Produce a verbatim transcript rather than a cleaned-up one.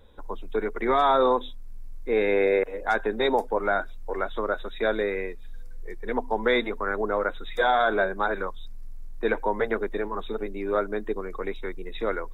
los consultorios privados, eh, atendemos por las por las obras sociales, eh, tenemos convenios con alguna obra social, además de los de los convenios que tenemos nosotros individualmente con el Colegio de Kinesiólogos.